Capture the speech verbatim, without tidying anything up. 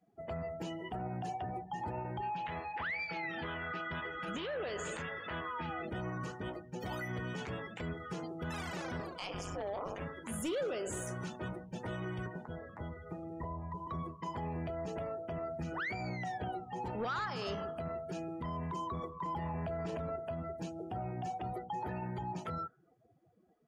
Virus. X for Xerus. Y.